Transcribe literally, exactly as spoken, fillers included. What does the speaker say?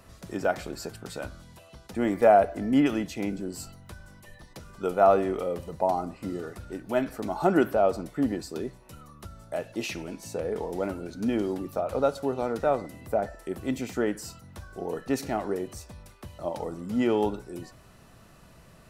is actually six percent. Doing that immediately changes the value of the bond here. It went from one hundred thousand previously at issuance, say, or when it was new, we thought, oh, that's worth one hundred thousand. In fact, if interest rates or discount rates uh, or the yield is